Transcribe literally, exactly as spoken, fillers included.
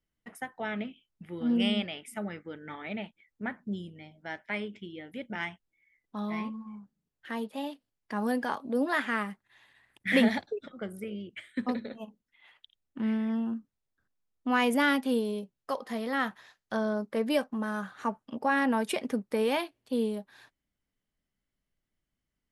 Các giác quan ấy, vừa Ừ. nghe này, xong rồi vừa nói này, mắt nhìn này, và tay thì ờ, viết bài. Ồ, Đấy. hay thế. Cảm ơn cậu. Đúng là Hà. Đỉnh. Không có gì. Ok. Ừm, ngoài ra thì cậu thấy là ờ, cái việc mà học qua nói chuyện thực tế ấy thì